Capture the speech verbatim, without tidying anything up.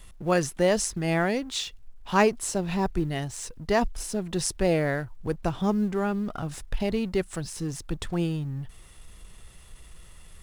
Was this marriage? Heights of happiness, depths of despair, with the humdrum of petty differences between.